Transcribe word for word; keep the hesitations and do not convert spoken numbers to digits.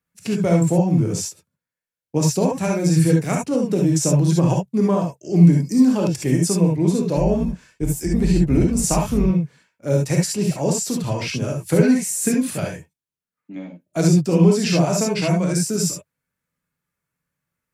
beim Forum wirst, was da teilweise für Grattel unterwegs sind, wo es überhaupt nicht mehr um den Inhalt geht, sondern bloß nur darum, jetzt irgendwelche blöden Sachen äh, textlich auszutauschen. Ja? Völlig sinnfrei. Ja. Also da muss ich schon auch sagen, scheinbar ist das